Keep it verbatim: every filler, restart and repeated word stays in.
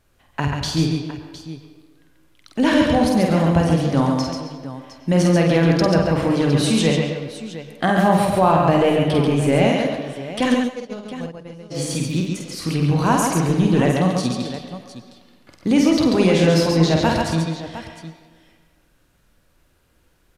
À pied. La réponse n'est vraiment pas évidente, mais on n'a guère le temps d'approfondir le sujet. Un vent froid balaie le quai désert, car le dissipe vite sous les bourrasques venues de l'Atlantique. Les autres voyageurs sont déjà partis.